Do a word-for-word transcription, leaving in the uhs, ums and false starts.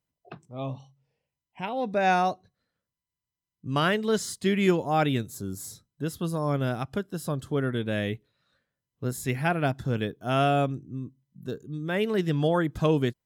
Oh, how about mindless studio audiences? This was on, uh, I put this on Twitter today. Let's see, how did I put it? Um, the, mainly the Maury Povich.